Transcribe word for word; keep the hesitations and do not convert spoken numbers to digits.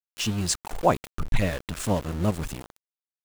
she is quite prepared to fall in love with you.